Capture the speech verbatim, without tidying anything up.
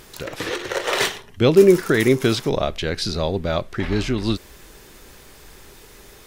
stuff. Building and creating physical objects is all about pre-visualization.